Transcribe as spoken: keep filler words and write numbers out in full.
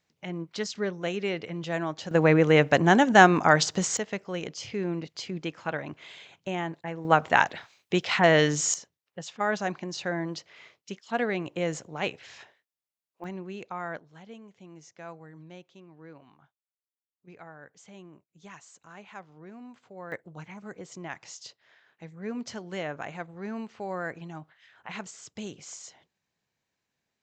and just related in general to the way we live, but none of them are specifically attuned to decluttering. And I love that because, as far as I'm concerned, decluttering is life. When we are letting things go, we're making room. We are saying, yes, I have room for whatever is next. I have room to live. I have room for, you know, I have space.